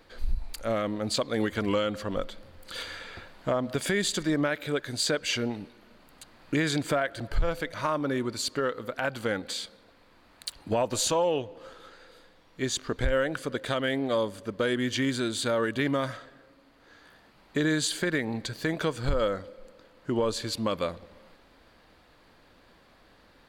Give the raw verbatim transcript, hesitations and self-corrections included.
um, and something we can learn from it. Um, the Feast of the Immaculate Conception is, in fact, in perfect harmony with the spirit of Advent. While the soul is preparing for the coming of the baby Jesus, our Redeemer, it is fitting to think of her who was his mother.